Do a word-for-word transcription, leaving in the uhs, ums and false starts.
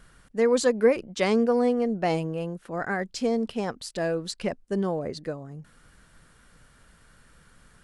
There was a great jangling and banging, for our tin camp stoves kept the noise going.